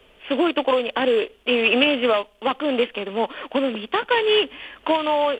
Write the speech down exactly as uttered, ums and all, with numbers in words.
すごいところにあるっていうイメージは湧くんですけれども、この三鷹にこの